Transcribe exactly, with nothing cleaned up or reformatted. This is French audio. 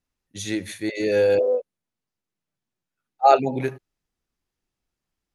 J'ai fait, heu ah l'Anglet